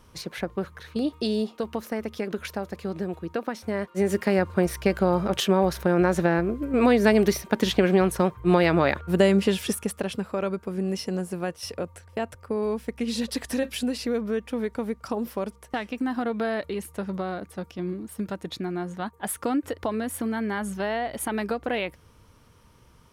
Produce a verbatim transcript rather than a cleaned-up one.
się przepływ krwi i to powstaje taki jakby kształt takiego dymku. I to właśnie z języka japońskiego otrzymało swoją nazwę, moim zdaniem dość sympatycznie brzmiącą moja moja. Wydaje mi się, że wszystkie straszne choroby powinny się nazywać od kwiatków, jakieś rzeczy, które przynosiłyby człowiekowi komfort. Tak, jak na chorobę jest to chyba całkiem sympatyczna nazwa. A skąd pomysł na nazwę samego projektu?